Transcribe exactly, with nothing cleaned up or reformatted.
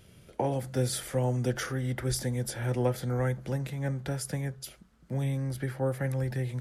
All of this from the tree twisting its head left and right, blinking and testing its wings before finally taking